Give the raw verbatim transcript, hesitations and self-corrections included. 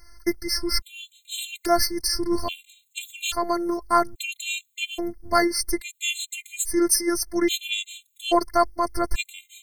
একটি শুষ্ক শীত শুরু হয় সামান্য আট বাইশ ডিগ্রি সেলসিয়াস পরিমাণ তাপমাত্রা